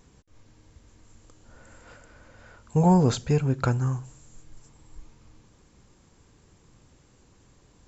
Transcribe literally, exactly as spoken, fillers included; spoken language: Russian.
голос первый канал